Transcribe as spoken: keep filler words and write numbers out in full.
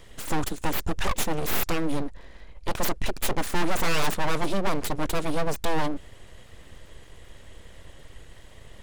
thought of this perpetually stung him. It was a picture before his eyes wherever he went and whatever he was doing.